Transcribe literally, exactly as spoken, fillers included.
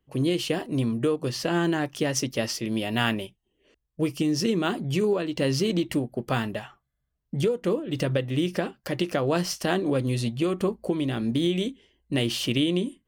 kunyesha ni mdogo sana kiasi cha asilimia nane. Wiki nzima jua litazidi tu kupanda. Joto litabadilika katika wastani wa nyuzi joto kumi na mbili na ishirini